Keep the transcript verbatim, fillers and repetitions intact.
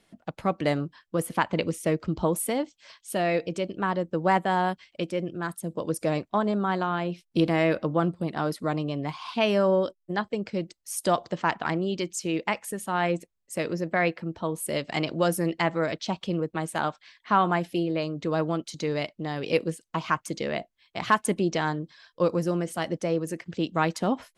a problem was the fact that it was so compulsive. So it didn't matter the weather. It didn't matter what was going on in my life. You know, at one point I was running in the hail. Nothing could stop the fact that I needed to exercise. So it was a very compulsive, and it wasn't ever a check-in with myself. How am I feeling? Do I want to do it? No, it was, I had to do it. It had to be done, or it was almost like the day was a complete write-off.